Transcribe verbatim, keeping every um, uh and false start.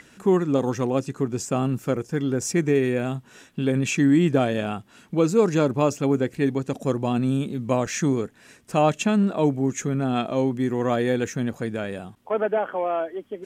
کورد لە ڕۆژهەڵاتی کوردستان فەرتر لە سێ دەیە لە نشیویدایە و زۆر جار باس لەوە دەکرێت بۆتە قوربانی باشوور تا چەند ئەو بووچوونە ئەو بیرۆڕایە لە شوێنی خۆیدایە. خۆی بەداخەوە یەکێک